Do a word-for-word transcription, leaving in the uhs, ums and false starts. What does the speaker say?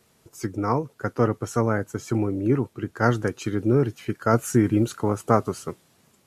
Сигнал, который посылается всему миру при каждой очередной ратификации Римского статута.